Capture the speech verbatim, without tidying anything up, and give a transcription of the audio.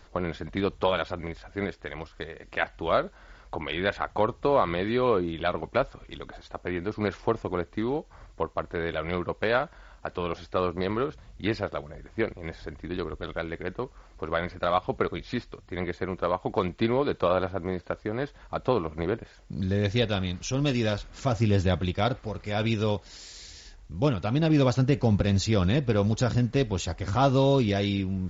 Bueno, en ese sentido, todas las administraciones tenemos que, que actuar con medidas a corto, a medio y largo plazo. Y lo que se está pidiendo es un esfuerzo colectivo por parte de la Unión Europea a todos los Estados miembros, y esa es la buena dirección. Y en ese sentido yo creo que el Real Decreto pues va en ese trabajo, pero insisto, tiene que ser un trabajo continuo de todas las administraciones a todos los niveles. Le decía también, son medidas fáciles de aplicar porque ha habido... Bueno, también ha habido bastante comprensión, ¿eh? Pero mucha gente pues se ha quejado y hay un,